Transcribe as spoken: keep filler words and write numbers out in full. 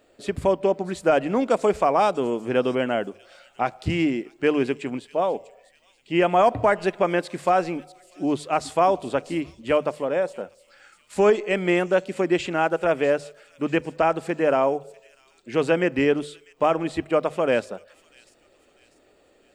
se faltou a publicidade. Nunca foi falado, vereador Bernardo, aqui pelo Executivo Municipal, que a maior parte dos equipamentos que fazem os asfaltos aqui de Alta Floresta foi emenda que foi destinada através do deputado federal José Medeiros para o município de Alta Floresta.